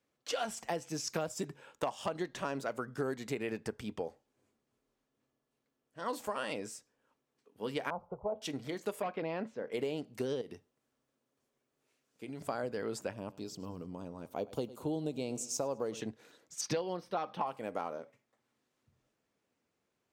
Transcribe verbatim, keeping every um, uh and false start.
just as disgusted the hundred times I've regurgitated it to people. How's fries? Well, you asked the question. Here's the fucking answer. It ain't good. Canadian Fire there was the happiest moment of my life. I played Kool and the Gang's Celebration. Still won't stop talking about it.